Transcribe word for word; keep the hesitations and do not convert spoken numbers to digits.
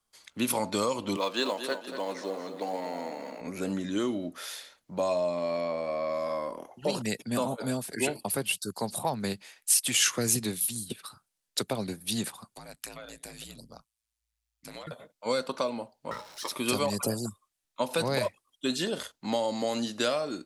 Vivre en dehors de la ville, en fait, dans un, dans un milieu où, bah, Oui, hors mais, mais, en, mais en fait, je, en fait, je te comprends, mais si tu choisis de vivre, je te parle de vivre, voilà, terminer ta vie là-bas. T'as vu? Ouais, ouais, totalement. Ouais. C'est ce que je veux. En Terminer ta vie. en fait, bah, Ouais, pour te dire, mon, mon idéal,